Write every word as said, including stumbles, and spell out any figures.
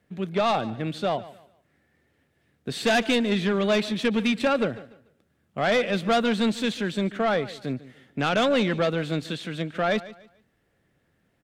with God himself. The second is your relationship with each other, all right, as brothers and sisters in Christ. And not only your brothers and sisters in Christ,